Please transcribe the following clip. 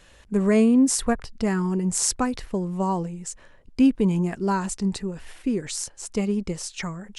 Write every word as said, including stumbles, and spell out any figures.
The rain swept down in spiteful volleys, deepening at last into a fierce, steady discharge.